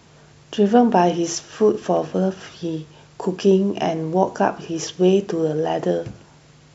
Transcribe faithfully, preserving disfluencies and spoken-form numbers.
driven by his food for love he cooking and worked up his way to a ladder